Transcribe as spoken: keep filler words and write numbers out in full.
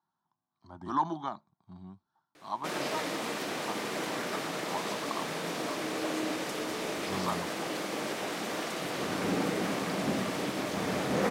מדהים. ולא מוגן. אבל יש שם.